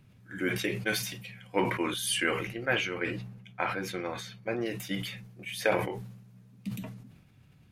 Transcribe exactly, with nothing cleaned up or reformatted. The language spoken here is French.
Le diagnostic repose sur l'imagerie à résonance magnétique du cerveau.